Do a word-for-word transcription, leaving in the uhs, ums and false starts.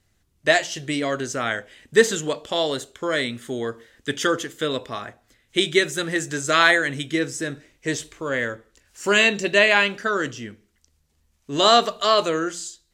That should be our desire. This is what Paul is praying for the church at Philippi. He gives them his desire and he gives them his prayer. Friend, today I encourage you, love others